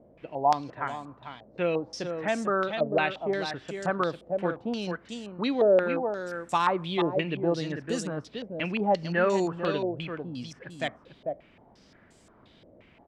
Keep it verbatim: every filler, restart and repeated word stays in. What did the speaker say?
a long time. A long time. So, so September, September of last year, so September of fourteen, fourteen we, were we were five years five into years building into this business, business, and we had and no we had sort no of V Ps effect. effect.